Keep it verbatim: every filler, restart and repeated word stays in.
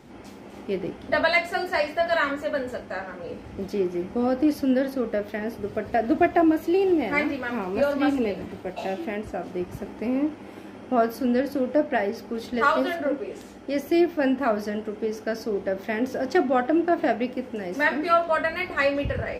ये देखिए double XL size तक आराम से बन सकता है हम ये। जी जी बहुत ही सुंदर सूट है फ्रेंड्स। दुपट्टा दुपट्टा मसलिन में है। हाँ जी मैम हाँ, मसलिन में दुपट्टा फ्रेंड्स आप देख सकते हैं। बहुत सुंदर सूट है। प्राइस पूछ लेते हैं। ये सिर्फ वन थाउजेंड रुपीज का सूट है फ्रेंड्स। अच्छा बॉटम का फैब्रिक कितना है? मैम प्योर कॉटन है, ढाई मीटर रहेगा।